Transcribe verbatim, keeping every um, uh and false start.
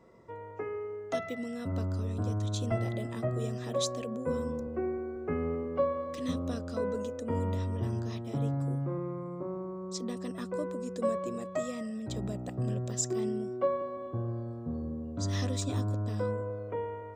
Tapi mengapa kau yang jatuh cinta dan aku yang harus terbuang? Kenapa kau begitu mudah melangkah dariku, sedangkan aku begitu mati-matian mencoba tak melepaskanmu? Seharusnya aku tahu